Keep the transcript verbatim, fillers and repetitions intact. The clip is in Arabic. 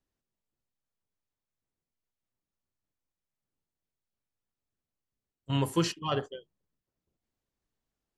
هم في وش بعض فعلا.